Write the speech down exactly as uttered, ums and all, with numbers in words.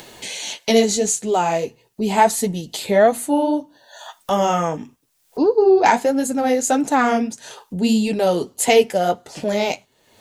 And it's just like, we have to be careful. Um, ooh, I feel this in a way. Sometimes we, you know, take a plant